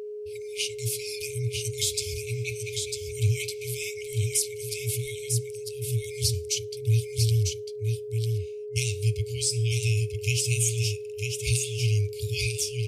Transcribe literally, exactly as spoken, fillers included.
Englische Gefilde, englische Stile, englische Stile, heute bewegen wir uns mit dem Bundeshauptstadt nach Berlin. Ja, wir begrüßen heute recht herzlich, recht herzlich den Kroatien.